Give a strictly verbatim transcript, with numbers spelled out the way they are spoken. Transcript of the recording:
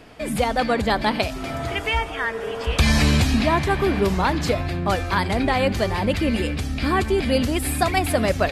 ज्यादा बढ़ जाता है। कृपया ध्यान दीजिए। यात्रा को रोमांचक और आनंददायक बनाने के लिए भारतीय रेलवे समय समय पर